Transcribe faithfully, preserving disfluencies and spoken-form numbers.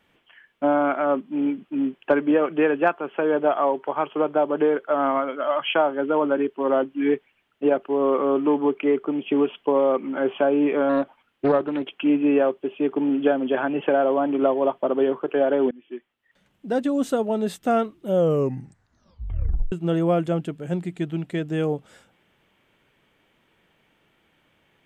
تربیه ډیره زیاته شوې ده او په هر صورت دا به ډېر ښه اغېزه ولري په راځي یا په لوبو کې کوم چې اوس په عیسایي هېوادونو کې کېږي یا پسې کوم جام جهاني سره روان دي له هغو لپاره به یو ښه تیاری ونیسي. دا چې اوس افغانستان نړیوال جام چې په هند کې کېدونکی دی او